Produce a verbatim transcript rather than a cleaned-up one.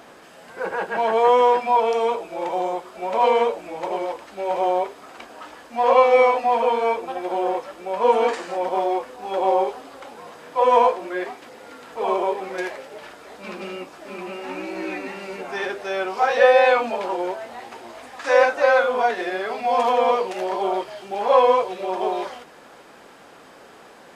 Mo mo mo mo mo mo. Mo mo mo mo mo mo. Oh me, oh me. Te te vai mo. Te te vai mo mo mo mo.